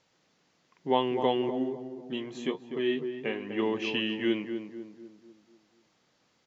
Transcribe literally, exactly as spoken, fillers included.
Wang Gungwu Lim Seok Hui and Yeo Shih Yun